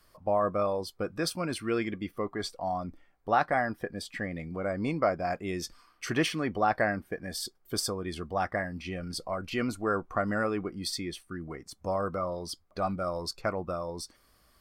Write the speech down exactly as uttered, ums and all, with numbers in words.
barbells, but this one is really going to be focused on Black Iron Fitness training. What I mean by that is traditionally Black Iron Fitness facilities or Black Iron gyms are gyms where primarily what you see is free weights, barbells, dumbbells, kettlebells.